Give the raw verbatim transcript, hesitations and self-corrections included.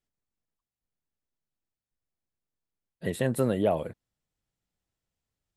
哎、现在真的要哎、